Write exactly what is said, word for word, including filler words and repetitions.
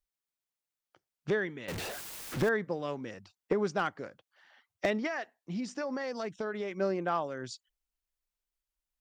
very mid, very below mid. It was not good. And yet he still made like thirty-eight million dollars.